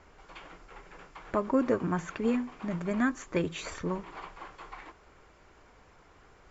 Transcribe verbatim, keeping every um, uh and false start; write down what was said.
погода в москве на двенадцатое число